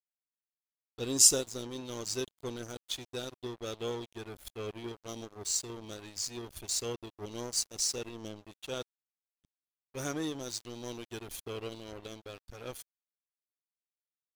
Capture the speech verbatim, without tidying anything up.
بر این سرزمین نازل کنه هرچی درد و بلا و گرفتاری و غم و غصه و مریضی و فساد و گناس از سر این مملکت و همه مظلومان و گرفتاران عالم برطرف.